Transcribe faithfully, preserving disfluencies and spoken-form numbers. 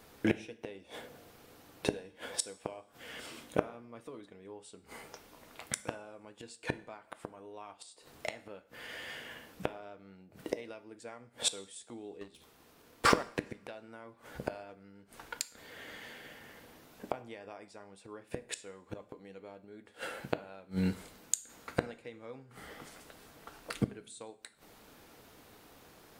Really shit day today so far. Um, I thought it was going to be awesome. Um, I just came back from my last ever um, A-level exam, so school is practically done now. Um, and yeah, that exam was horrific, so that put me in a bad mood. Um, and I came home, a bit of sulk,